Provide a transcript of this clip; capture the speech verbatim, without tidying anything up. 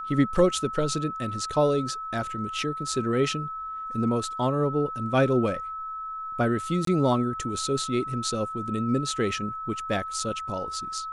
He reproached the president and his colleagues after mature consideration in the most honorable and vital way, by refusing longer to associate himself with an administration which backed such policies.